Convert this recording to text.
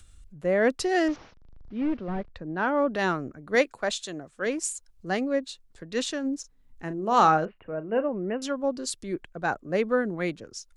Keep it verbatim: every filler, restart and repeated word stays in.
There it is. You'd like to narrow down a great question of race, language, traditions, and laws to a little miserable dispute about labor and wages.